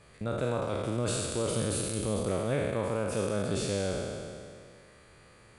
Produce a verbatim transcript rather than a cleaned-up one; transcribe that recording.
Na temat aktywności społecznej i sieci pełnoprawnej konferencja odbędzie się